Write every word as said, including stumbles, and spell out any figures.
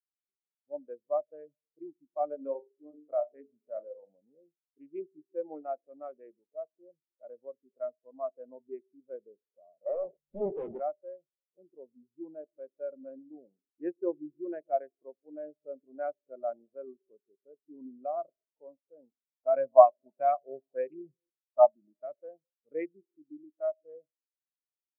vom dezbate principalele opțiuni strategice ale României privind sistemul național de educație, care vor fi transformate în obiective de țară, integrate într-o viziune pe termen lung. Este o viziune care își propune să întrunească la nivelul societății un larg consens, care va putea oferi stabilitate, predictibilitate